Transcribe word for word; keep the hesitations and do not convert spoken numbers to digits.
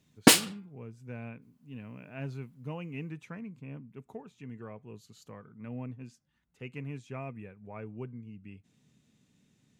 assumed was that, you know, as of going into training camp, of course Jimmy Garoppolo is the starter. No one has taken his job yet. Why wouldn't he be?